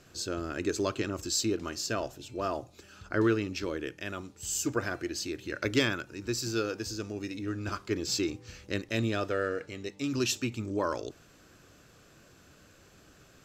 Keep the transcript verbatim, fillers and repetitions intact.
So I guess lucky enough to see it myself as well. I really enjoyed it, and I'm super happy to see it here. Again, this is a this is a movie that you're not going to see in any other in the English-speaking world.